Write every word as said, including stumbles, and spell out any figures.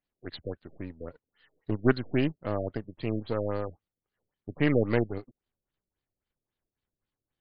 expect to see. But it was good to see. Uh, I think the teams, uh, the team that made the